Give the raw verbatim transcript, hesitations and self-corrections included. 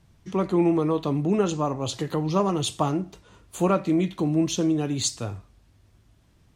És possible que un homenot amb unes barbes que causaven espant fóra tímid com un seminarista.